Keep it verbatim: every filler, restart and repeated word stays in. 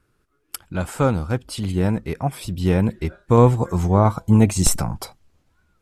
La faune reptilienne et amphibienne est pauvre voire inexistante.